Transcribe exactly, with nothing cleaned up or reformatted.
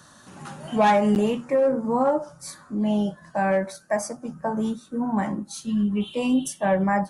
While later works make her specifically human, she retains her magic.